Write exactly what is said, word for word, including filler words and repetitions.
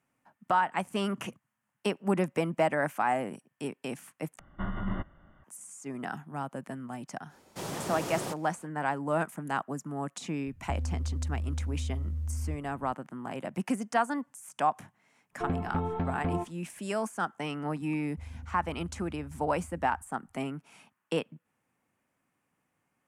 But I think it would have been better if I if if, if sooner rather than later. So I guess the lesson that I learnt from that was more to pay attention to my intuition sooner rather than later, because it doesn't stop coming up, right? If you feel something or you have an intuitive voice about something, it